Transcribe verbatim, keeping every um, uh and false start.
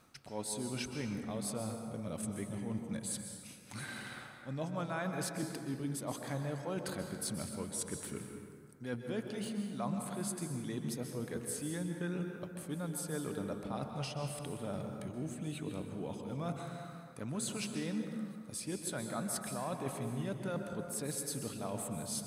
Sprosse überspringen, außer wenn man auf dem Weg nach unten ist. Und nochmal nein, es gibt übrigens auch keine Rolltreppe zum Erfolgsgipfel. Wer wirklich einen langfristigen Lebenserfolg erzielen will, ob finanziell oder in der Partnerschaft oder beruflich oder wo auch immer, der muss verstehen, dass hierzu ein ganz klar definierter Prozess zu durchlaufen ist.